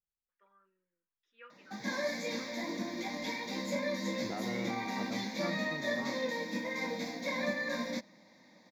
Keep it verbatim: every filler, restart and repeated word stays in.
기억이나 나는 가장 친한 친구랑